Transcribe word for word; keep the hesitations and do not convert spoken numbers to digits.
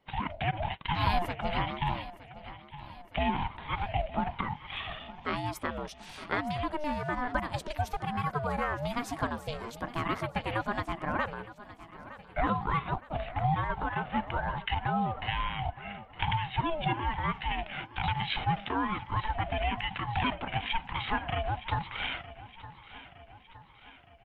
Ahí estamos. A mí lo que me ha llamado... Bueno, explica usted primero cómo eran hormigas y conocidas, porque habrá gente que no conoce el programa. No, bueno, pues no lo conoce, pues es que no... Televisión, yo la verdad que televisión es todas las cosas que tenía que cambiar, porque siempre son productos...